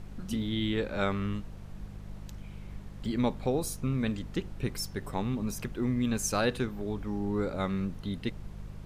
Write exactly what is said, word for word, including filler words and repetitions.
die, ähm, die immer posten, wenn die Dickpics bekommen. Und es gibt irgendwie eine Seite, wo du ähm, die Dick